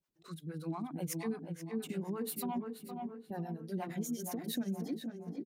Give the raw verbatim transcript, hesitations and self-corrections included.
tous besoin. Est-ce que est-ce que tu ressens, heu, de la résistance sur les outils?